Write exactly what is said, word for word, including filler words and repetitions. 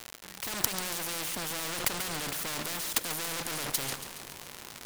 Camping reservations are recommended for best availability.